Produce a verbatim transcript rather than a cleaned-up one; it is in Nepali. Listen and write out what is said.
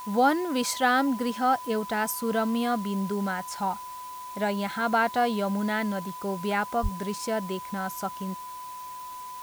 वन विश्रामगृह एउटा सुरम्य बिन्दुमा छ र यहाँबाट यमुना नदीको व्यापक दृश्य देख्न सकिन्छ।